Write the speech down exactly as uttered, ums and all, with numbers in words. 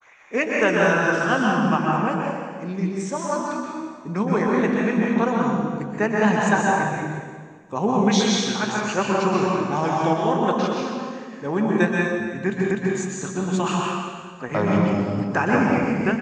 أنت اللي هتدخّل له المعلومات اللي تساعده إن هو يعمل لك إيميل محترم، بالتالي ده هيساعدك كتير. فهو مش بالعكس مش هياخد شغلك، ده هيطوّر لك شغلك لو أنت قدرت قدرت تستخدمه صح، فاهمني؟ أيوه. والتعليم الجديد ده